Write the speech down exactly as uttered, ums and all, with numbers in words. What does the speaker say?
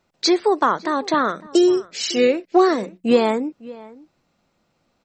支付宝到账一十万元。